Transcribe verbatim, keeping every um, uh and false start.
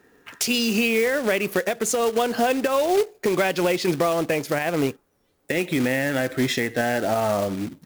T here, ready for episode one hundred. Congratulations, bro, and thanks for having me. Thank you, man. I appreciate that. Um,